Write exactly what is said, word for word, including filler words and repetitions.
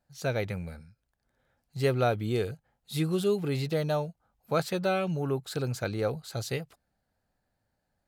जागायदोंमोन, जेब्ला बियो जिगुजौ ब्रैजिदाइन आव वाचेडा मुलुग सोलोंसालियाव सासे